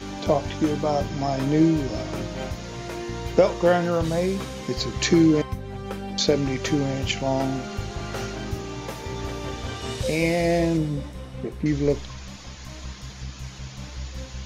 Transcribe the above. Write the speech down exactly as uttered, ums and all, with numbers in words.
talk to you about my new uh, belt grinder I made. It's a two inch, seventy-two inch long, and if you've looked